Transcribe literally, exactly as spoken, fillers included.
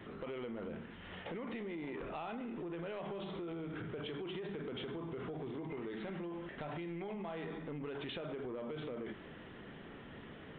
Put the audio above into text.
părerile mele. În ultimii ani, U D M R a fost perceput și este perceput pe focus grupului, de exemplu, ca fiind mult mai îmbrățișat de Budapesta decât